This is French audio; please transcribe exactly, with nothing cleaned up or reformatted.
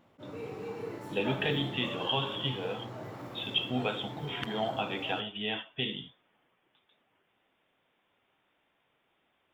La localité de Ross River se trouve à son confluent avec la rivière Pelly.